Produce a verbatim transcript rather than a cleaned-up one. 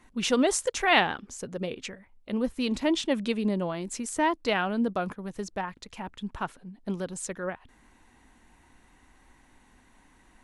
"We shall miss the tram," said the Major, and with the intention of giving annoyance, he sat down in the bunker with his back to Captain Puffin and lit a cigarette.